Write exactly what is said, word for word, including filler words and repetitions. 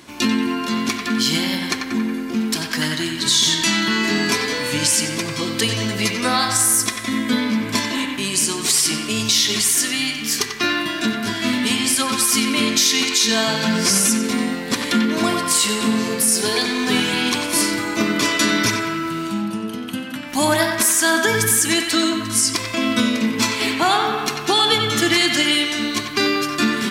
Є така річ, вісім годин від нас, і зовсім інший світ, і зовсім інший час. Миттю дзвенить, поряд сади цвітуть, а